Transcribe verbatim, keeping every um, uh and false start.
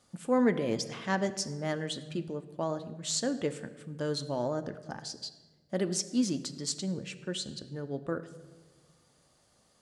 In former days, the habits and manners of people of quality were so different from those of all other classes that it was easy to distinguish persons of noble birth.